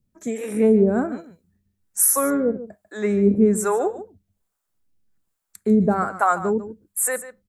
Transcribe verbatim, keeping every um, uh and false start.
qui rayonne sur les réseaux et dans d'autres types